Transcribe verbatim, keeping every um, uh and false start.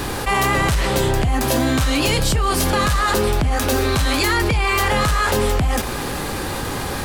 Это мои чувства, это моя вера.